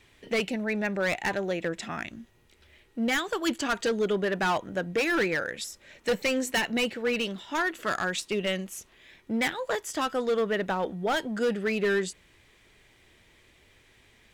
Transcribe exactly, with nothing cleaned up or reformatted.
they can remember it at a later time. Now that we've talked a little bit about the barriers, the things that make reading hard for our students, now let's talk a little bit about what good readers